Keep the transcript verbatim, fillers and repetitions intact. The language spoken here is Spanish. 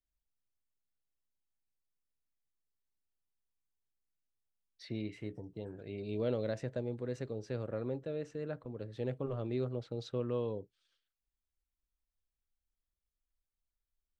Sí, sí, te entiendo. Y, y bueno, gracias también por ese consejo. Realmente a veces las conversaciones con los amigos no son solo